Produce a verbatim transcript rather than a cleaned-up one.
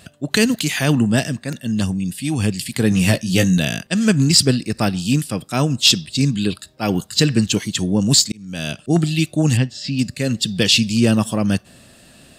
وكانوا كيحاولوا ما امكن انهم ينفيوا هذه الفكره نهائيا. اما بالنسبه للايطاليين فبقاو متشبتين باللي القطاوي قتل بنته حيت هو مسلم، وباللي يكون هذا السيد كان تبع شي ديانه اخرى ما